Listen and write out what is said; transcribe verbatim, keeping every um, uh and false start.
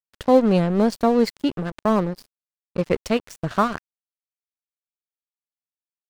told me I must always keep my promise, if it takes the hot."